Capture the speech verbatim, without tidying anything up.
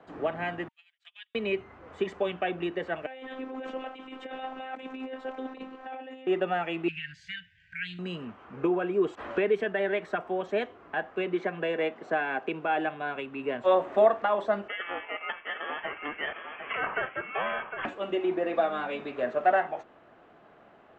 one hundred sa one minute, six point five liters ang kaya ng ibugas sa matipid siya mga kaibigan sa tubig. Dito mga kaibigan, self-priming, dual use. Pwede siya direct sa faucet at pwede siyang direct sa timbalang mga kaibigan. So four thousand on delivery pa mga kaibigan. So tara,